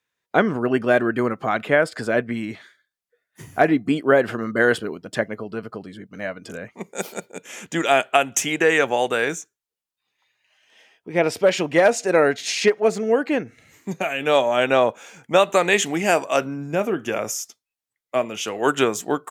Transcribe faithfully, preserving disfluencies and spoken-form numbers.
I'm really glad we're doing a podcast because I'd be, I'd be beat red from embarrassment with the technical difficulties we've been having today. Dude, on, on T-Day of all days, we got a special guest and our shit wasn't working. I know, I know. Meltdown Nation, we have another guest on the show. We're just, we're